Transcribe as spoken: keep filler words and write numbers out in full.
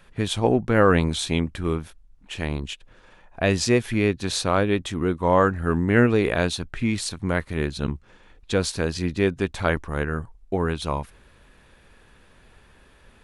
His whole bearing seemed to have changed, as if he had decided to regard her merely as a piece of mechanism, just as he did the typewriter or his office.